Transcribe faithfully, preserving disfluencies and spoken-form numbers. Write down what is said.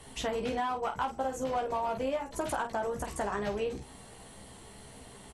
مشاهدينا، وأبرز المواضيع تتأطر تحت العناوين: